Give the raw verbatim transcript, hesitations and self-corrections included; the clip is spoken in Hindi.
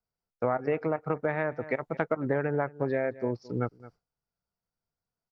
तो आज एक लाख रुपए है तो क्या पता कल डेढ़ लाख हो जाए, तो उसमें